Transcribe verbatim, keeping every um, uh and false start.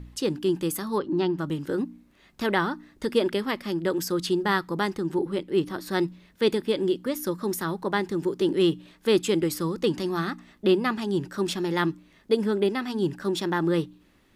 triển kinh tế xã hội nhanh và bền vững. Theo đó, thực hiện kế hoạch hành động số chín mươi ba của Ban Thường vụ huyện ủy Thọ Xuân về thực hiện nghị quyết số không sáu của Ban Thường vụ Tỉnh ủy về chuyển đổi số tỉnh Thanh Hóa đến năm hai nghìn không trăm hai mươi lăm, định hướng đến năm hai nghìn không trăm ba mươi.